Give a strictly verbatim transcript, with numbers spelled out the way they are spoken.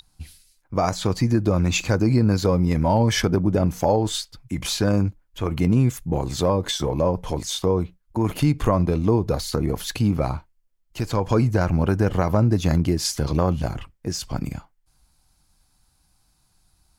و اساتید دانشکده نظامی ما شده بودن فاست، ایبسن، تورگنیف، بالزاک، زولا، تولستوی، گورکی، پراندلو، داستایوفسکی و کتاب‌هایی در مورد روند جنگ استقلال در اسپانیا.